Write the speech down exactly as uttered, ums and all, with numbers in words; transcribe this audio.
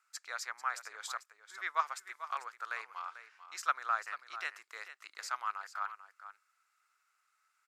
keskiasian maista, joissa hyvin vahvasti aluetta leimaa islamilainen identiteetti ja samaan aikaan